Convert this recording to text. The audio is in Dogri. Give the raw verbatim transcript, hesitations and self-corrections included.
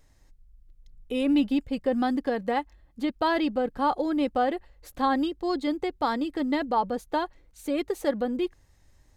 एह् मिगी फिकरमंद करदा ऐ जे भारी बरखा होने पर स्थानी भोजन ते पानी कन्नै बाबस्ता सेह्त सरबंधी खतरे होई सकदे न।